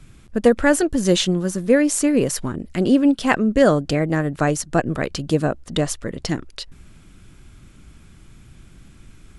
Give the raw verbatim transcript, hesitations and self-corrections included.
But their present position was a very serious one, and even Captain Bill dared not advise Button-Bright to give up the desperate attempt.